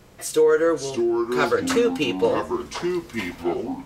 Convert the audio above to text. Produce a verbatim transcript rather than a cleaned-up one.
Next order will cover two people. Cover two people.